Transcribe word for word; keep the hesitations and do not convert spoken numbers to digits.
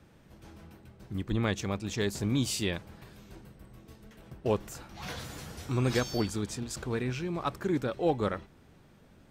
Не понимаю, чем отличается миссия от многопользовательского режима. Открыто. Огр.